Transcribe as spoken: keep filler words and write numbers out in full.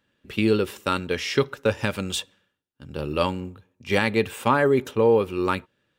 peal of thunder shook the heavens, and a long, jagged, fiery claw of light